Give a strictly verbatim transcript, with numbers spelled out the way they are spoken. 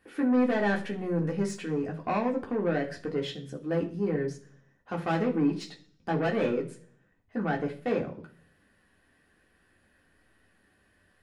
For me that afternoon the history of all the polar expeditions of late years, how far they reached, by what aids, and why they failed.